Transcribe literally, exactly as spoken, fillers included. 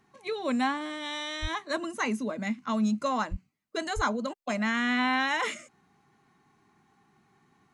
อยู่นะแล้วมึงใส่สวยไหมเอางี้ก่อนเพื่อนเจ้าสาวกูต้องสวยนะ